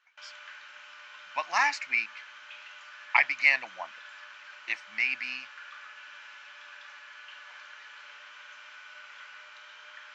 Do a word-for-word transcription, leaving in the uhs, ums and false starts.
But last week, I began to wonder if maybe